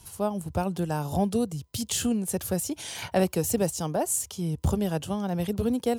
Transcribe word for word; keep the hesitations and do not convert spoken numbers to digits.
On vous parle de la rando des Pitchouns cette fois-ci avec Sébastien Basse qui est premier adjoint à la mairie de Bruniquel.